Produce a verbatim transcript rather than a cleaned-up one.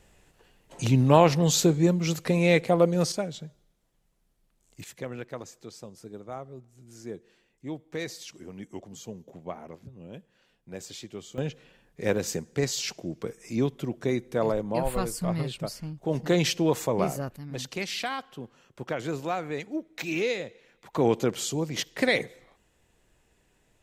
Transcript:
E nós não sabemos de quem é aquela mensagem. E ficamos naquela situação desagradável de dizer, eu peço desculpa, eu, eu como sou um cobarde, não é? Nessas situações, era sempre, peço desculpa, eu troquei de telemóvel, eu faço tal, mesmo, tal, sim, com sim. quem estou a falar. Exatamente. Mas que é chato, porque às vezes lá vem, o quê? Porque a outra pessoa diz, credo.